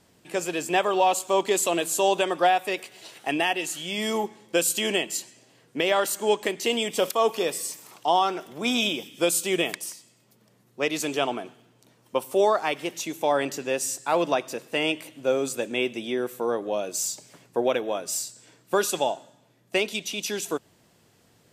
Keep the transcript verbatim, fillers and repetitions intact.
because it has never lost focus on its sole demographic, and that is you, the student. May our school continue to focus on we, the student. Ladies and gentlemen, before I get too far into this, I would like to thank those that made the year for it was, for what it was. First of all, thank you, teachers, for